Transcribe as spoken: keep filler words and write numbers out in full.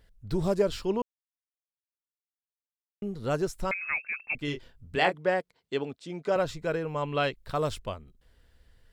দুহাজার ষোলো রাজস্থান থেকে ব্ল্যাকব্যাক এবং চিঙ্কারা শিকারের মামলায় খালাস পান।